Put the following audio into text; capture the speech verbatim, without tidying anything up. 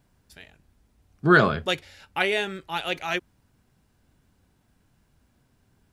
fan. Really? Like I am. I like I.